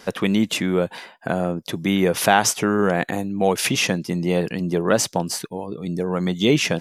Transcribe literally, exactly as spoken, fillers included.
that we need to uh, uh, to be uh, faster and more efficient in the in the response or in the remediation.